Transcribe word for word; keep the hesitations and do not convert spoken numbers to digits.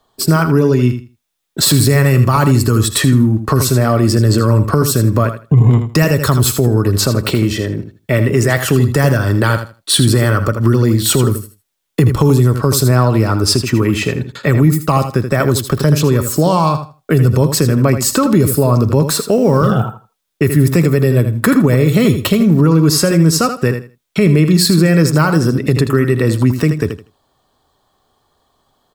it's not really Susanna embodies those two personalities and is her own person, but mm-hmm. Detta comes forward in some occasion and is actually Detta and not Susanna, but really sort of imposing her personality on the situation. And we've thought that that was potentially a flaw in the books, and it might still be a flaw in the books. Or yeah. if you think of it in a good way, hey, King really was setting this up that, hey, maybe Susanna is not as integrated as we think that